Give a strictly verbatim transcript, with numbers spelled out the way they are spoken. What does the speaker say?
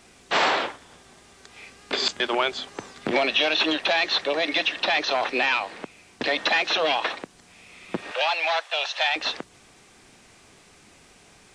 See the winds? You want to jettison your tanks? Go ahead and get your tanks off now. Okay, tanks are off. One, mark those tanks.